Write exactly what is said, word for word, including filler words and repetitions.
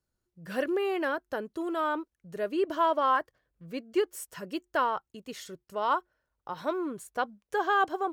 घर्मेण तन्तूनां द्रवीभावात् विद्युत् स्थगिता इति श्रुत्वा अहं स्तब्धः अभवम्।